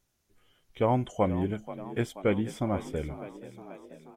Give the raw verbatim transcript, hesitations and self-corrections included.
quarante-trois mille Espaly-Saint-Marcel